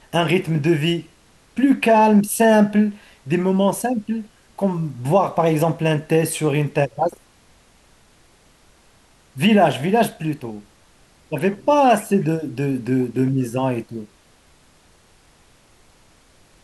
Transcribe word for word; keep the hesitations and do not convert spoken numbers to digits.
Un rythme de vie plus calme, simple, des moments simples, comme boire par exemple un thé sur une terrasse. Village, village plutôt. Il n'y avait pas assez de, de, de, de maisons et tout.